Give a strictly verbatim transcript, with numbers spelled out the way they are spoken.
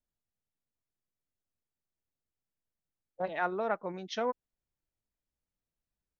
Eh, allora cominciamo.